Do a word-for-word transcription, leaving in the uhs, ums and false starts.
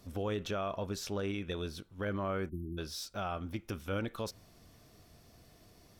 Voyager, obviously. There was Remo. There was um, Victor Vernicos.